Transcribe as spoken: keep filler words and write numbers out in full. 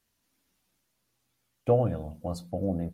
Doyle was born in